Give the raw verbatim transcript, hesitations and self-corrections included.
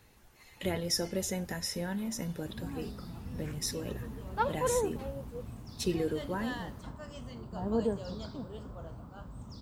Realizó presentaciones en Puerto Rico, Venezuela, Brasil, Chile, Uruguay